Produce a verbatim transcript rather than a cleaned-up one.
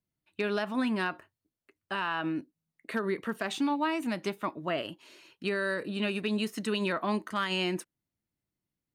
You're leveling up um, career, professional-wise in a different way. You're, you know, you've been used to doing your own clients.